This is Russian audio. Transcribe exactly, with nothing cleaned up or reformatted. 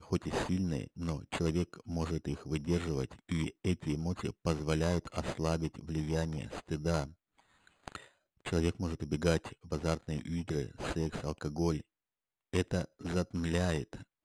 хоть и сильные, но человек может их выдерживать, и эти эмоции позволяют ослабить влияние стыда. Человек может убегать в азартные игры, секс, алкоголь. Это затмляет